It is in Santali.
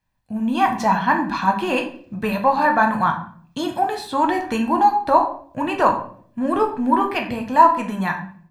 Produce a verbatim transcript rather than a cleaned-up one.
ᱩᱱᱤᱭᱟᱜ ᱡᱟᱦᱟᱱ ᱵᱷᱟᱜᱮ ᱵᱮᱵᱚᱦᱟᱨ ᱵᱟᱹᱱᱩᱜᱼᱟ ᱾ ᱤᱧ ᱩᱱᱤ ᱥᱩᱨ ᱨᱮ ᱛᱤᱸᱜᱩᱱ ᱚᱠᱛᱚ ᱩᱱᱤ ᱫᱚ ᱢᱩᱨᱩᱠ ᱢᱩᱨᱩᱠᱮ ᱰᱷᱮᱠᱞᱟᱣ ᱠᱤᱫᱤᱧᱟ ᱾